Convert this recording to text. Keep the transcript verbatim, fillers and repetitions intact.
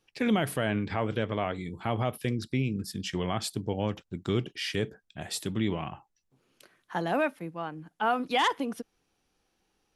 Tilly, my friend, how the devil are you? How have things been since you were last aboard the good ship S W R? Hello, everyone. Um, yeah, things